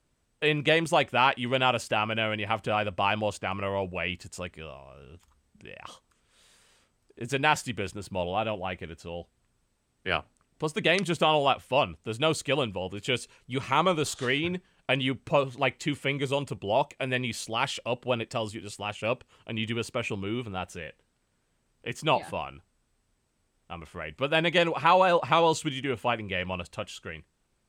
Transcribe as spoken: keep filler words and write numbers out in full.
in games like that, you run out of stamina and you have to either buy more stamina or wait. It's like, oh, yeah. It's a nasty business model. I don't like it at all. Yeah. Plus, the games just aren't all that fun. There's no skill involved. It's just you hammer the screen and you put like two fingers on to block, and then you slash up when it tells you to slash up, and you do a special move, and that's it. It's not yeah. fun, I'm afraid. But then again, how el- how else would you do a fighting game on a touch screen?